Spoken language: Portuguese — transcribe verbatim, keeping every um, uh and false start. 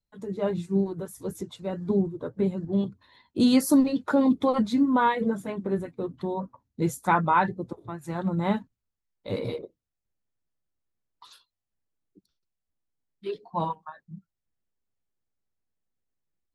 de ajuda, se você tiver dúvida, pergunta. E isso me encantou demais nessa empresa que eu estou, nesse trabalho que eu estou fazendo, né? É, de como?